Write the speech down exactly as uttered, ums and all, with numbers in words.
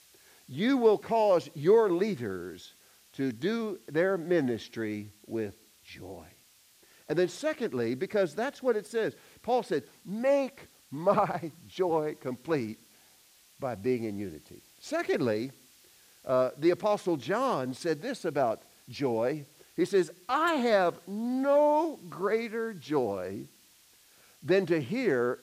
You will cause your leaders to do their ministry with joy. And then secondly, because that's what it says, Paul said, make my joy complete by being in unity. Secondly, uh, the Apostle John said this about joy. He says, I have no greater joy than to hear